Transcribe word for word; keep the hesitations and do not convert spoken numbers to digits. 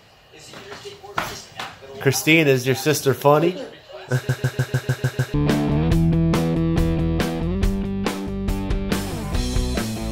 Christine, is your sister funny?